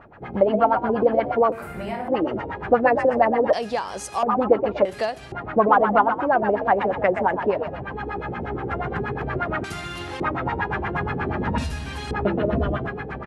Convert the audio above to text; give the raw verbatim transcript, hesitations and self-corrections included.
Media network professor Mahmood Ayyaz और दीगर की शिरकत मुबारकबाद के लिए मेरे ख्वाहिश का इजहार किया।